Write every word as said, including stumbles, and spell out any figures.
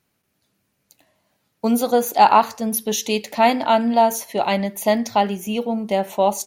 Unseres Erachtens besteht kein Anlass für eine Zentralisierung der Forstwirtschaft.